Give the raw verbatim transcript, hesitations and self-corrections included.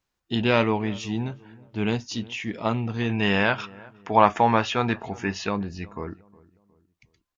Il est à l'origine de l'Institut André Neher pour la formation des professeurs des écoles.